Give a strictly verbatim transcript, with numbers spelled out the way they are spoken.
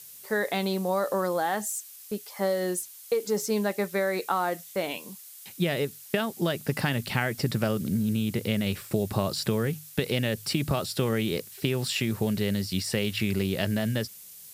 her any more or less, because it just seemed like a very odd thing. Yeah, it felt like the kind of character development you need in a four-part story. But in a two-part story, it feels shoehorned in, as you say, Julie. And then there's